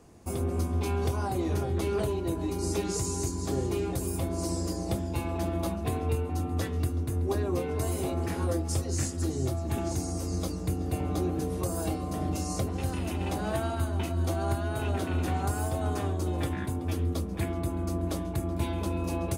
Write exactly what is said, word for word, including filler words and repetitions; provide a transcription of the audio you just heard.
higher plane of existence, where a plane coexistence unifies.